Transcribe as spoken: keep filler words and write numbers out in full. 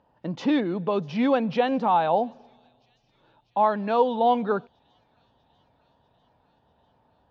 And two, both Jew and Gentile are no longer